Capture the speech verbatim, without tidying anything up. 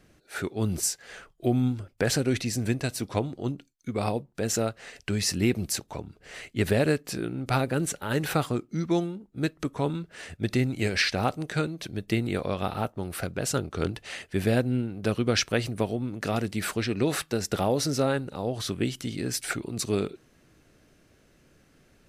für uns, um besser durch diesen Winter zu kommen und überhaupt besser durchs Leben zu kommen. Ihr werdet ein paar ganz einfache Übungen mitbekommen, mit denen ihr starten könnt, mit denen ihr eure Atmung verbessern könnt. Wir werden darüber sprechen, warum gerade die frische Luft, das Draußensein auch so wichtig ist für unsere